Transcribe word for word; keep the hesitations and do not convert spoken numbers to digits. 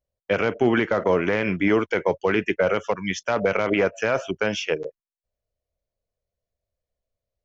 Errepublikako lehen bi urteko politika erreformista berrabiatzea zuten xede.